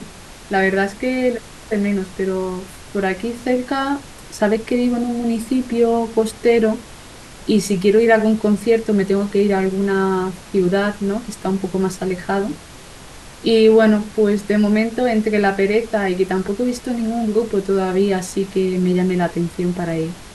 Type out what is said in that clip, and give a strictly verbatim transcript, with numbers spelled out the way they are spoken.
La verdad es que lo echo de menos, pero por aquí cerca, sabes que vivo en un municipio costero y si quiero ir a algún concierto me tengo que ir a alguna ciudad, ¿no? Que está un poco más alejado. Y bueno, pues de momento entre la pereza y que tampoco he visto ningún grupo todavía, así que me llame la atención para ir.